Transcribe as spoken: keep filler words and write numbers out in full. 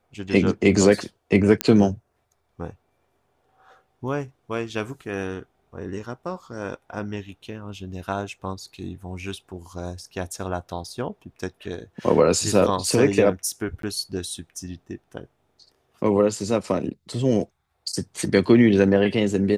J'ai déjà Ex- vu passer. exact, exactement. Ouais. Ouais, ouais, j'avoue que ouais, les rapports euh, américains en général, je pense qu'ils vont juste pour euh, ce qui attire l'attention, puis peut-être que Ouais, voilà, c'est les ça. C'est vrai Français, il que y les, a un petit peu plus de subtilité, peut-être. ouais, voilà, c'est ça. Enfin, de toute façon, c'est c'est bien connu. Les Américains, ils aiment bien